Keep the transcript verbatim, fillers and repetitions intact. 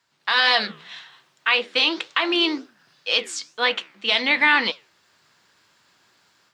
Um, I think, I mean, it's like the underground